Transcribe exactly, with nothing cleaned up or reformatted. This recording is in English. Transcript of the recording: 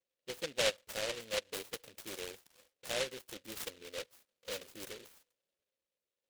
This involves powering up basic computers, power distribution units, and heaters.